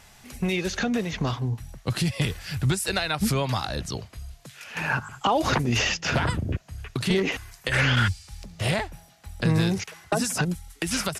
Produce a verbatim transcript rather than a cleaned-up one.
Nee, das können wir nicht machen. Okay, du bist in einer Firma also. Auch nicht. Ja? Okay. Nee. Ähm, hä? Mhm. Ist, es, ist es was